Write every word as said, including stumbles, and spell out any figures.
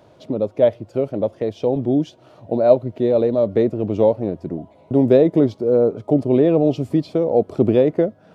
Maar dat krijg je terug en dat geeft zo'n boost om elke keer alleen maar betere bezorgingen te doen. We doen wekelijks, uh, controleren we onze fietsen op gebreken.